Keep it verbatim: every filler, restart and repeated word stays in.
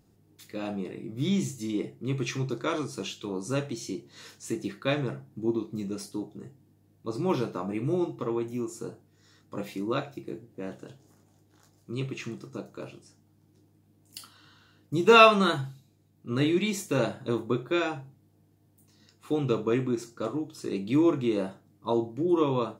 камеры. Везде. Мне почему-то кажется, что записи с этих камер будут недоступны. Возможно, там ремонт проводился, профилактика какая-то. Мне почему-то так кажется. Недавно на юриста эф бэ ка, Фонда борьбы с коррупцией, Георгия Албурова,